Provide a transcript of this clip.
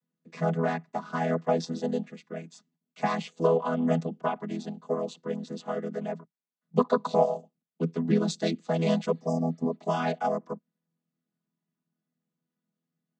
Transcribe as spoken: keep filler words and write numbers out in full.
To counteract the higher prices and interest rates, cash flow on rental properties in Coral Springs is harder than ever. Book a call with the Real Estate Financial Planner to apply our proposal.